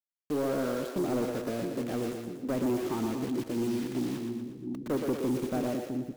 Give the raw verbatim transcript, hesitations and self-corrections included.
or some other purpose, like I was writing a comic or something and, and heard good things about it.